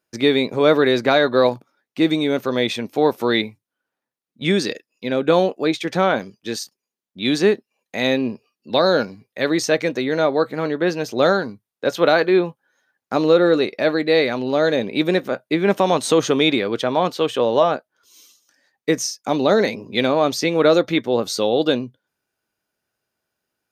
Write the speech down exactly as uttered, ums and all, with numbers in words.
is giving, whoever it is, guy or girl, giving you information for free, use it. You know, don't waste your time. Just use it and learn. Every second that you're not working on your business, learn. That's what I do. I'm literally every day I'm learning. Even if even if I'm on social media, which I'm on social a lot, it's I'm learning. You know, I'm seeing what other people have sold, and